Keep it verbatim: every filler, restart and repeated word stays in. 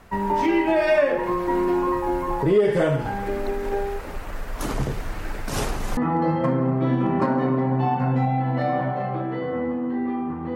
Cine? Prieten!